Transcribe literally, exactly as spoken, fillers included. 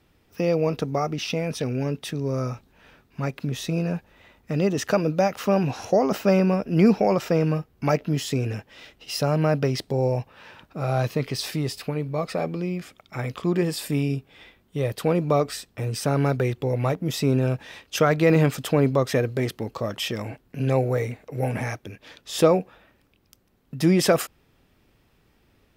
there, one to Bobby Shantz and one to uh, Mike Mussina. And it is coming back from Hall of Famer, new Hall of Famer, Mike Mussina. He signed my baseball. Uh, I think his fee is twenty bucks, I believe. I included his fee. Yeah, twenty bucks, and he signed my baseball. Mike Mussina. Try getting him for twenty bucks at a baseball card show. No way. It won't happen. So, do yourself